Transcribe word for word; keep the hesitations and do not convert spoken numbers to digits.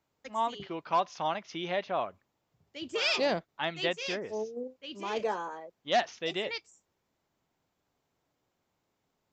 molecule called Sonic T Hedgehog. They did. Yeah, I'm they dead did. serious. Oh they did. My God. Yes, they Isn't did. It